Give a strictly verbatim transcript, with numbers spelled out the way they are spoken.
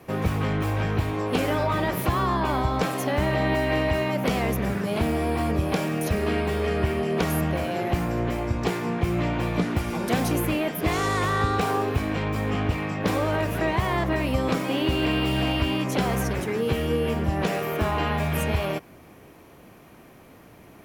You don't want to falter, there's no minute to spare. And don't you see it's now, or forever you'll be just a dreamer.